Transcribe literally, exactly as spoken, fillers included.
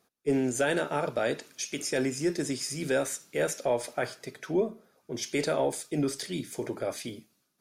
In seiner Arbeit spezialisierte sich Sievers erst auf Architektur und später auf Industriefotografie.